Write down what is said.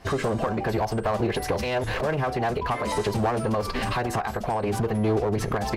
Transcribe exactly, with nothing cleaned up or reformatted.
crucial and important because you also develop leadership skills and learning how to navigate conflicts, which is one of the most highly sought after qualities with a new or recent grad speaker.